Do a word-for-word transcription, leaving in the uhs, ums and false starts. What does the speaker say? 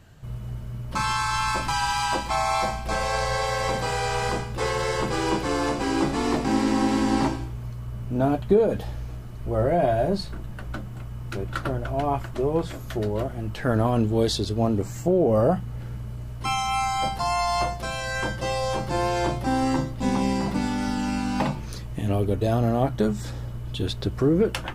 Not good. Whereas, if I turn off those four and turn on voices one to four, and I'll go down an octave just to prove it.